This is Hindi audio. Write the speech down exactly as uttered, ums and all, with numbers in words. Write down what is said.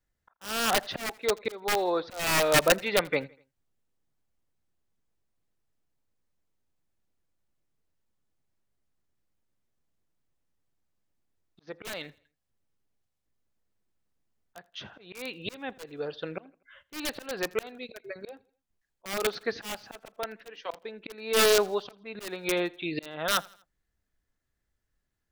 हाँ अच्छा, ओके ओके, वो बंजी जंपिंग। जिपलाइन। अच्छा, ये ये मैं पहली बार सुन रहा हूँ। ठीक है, चलो जिपलाइन भी कर लेंगे। और उसके साथ साथ अपन फिर शॉपिंग के लिए वो सब भी ले लेंगे चीजें, है ना।